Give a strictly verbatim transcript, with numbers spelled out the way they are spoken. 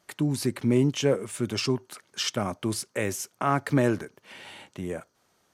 tausend Menschen für den Schutzstatus S angemeldet. Die